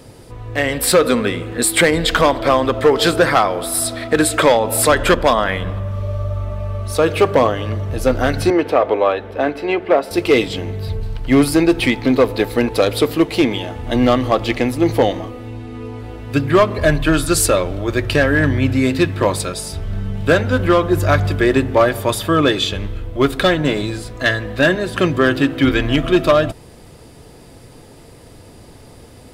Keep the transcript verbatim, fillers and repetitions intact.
And suddenly, a strange compound approaches the house. It is called cytarabine. Cytarabine is an anti-metabolite, anti-neoplastic agent used in the treatment of different types of leukemia and non-Hodgkin's lymphoma. The drug enters the cell with a carrier-mediated process. Then the drug is activated by phosphorylation with kinase and then is converted to the nucleotide